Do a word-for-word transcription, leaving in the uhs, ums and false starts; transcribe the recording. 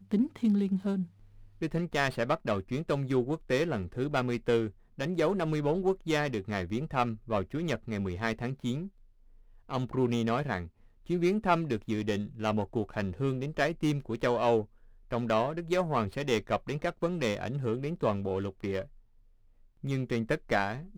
tính thiêng liêng hơn. Đức Thánh Cha sẽ bắt đầu chuyến tông du quốc tế lần thứ ba mươi tư, đánh dấu năm mươi bốn quốc gia được Ngài viếng thăm vào Chủ nhật ngày mười hai tháng chín. Ông Bruni nói rằng, chuyến viếng thăm được dự định là một cuộc hành hương đến trái tim của châu Âu, trong đó Đức Giáo Hoàng sẽ đề cập đến các vấn đề ảnh hưởng đến toàn bộ lục địa. Nhưng trên tất cả,